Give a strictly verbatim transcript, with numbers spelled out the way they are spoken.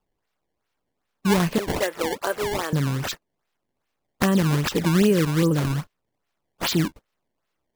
Yak and several other animals. Animals with weird ruling. Sheep.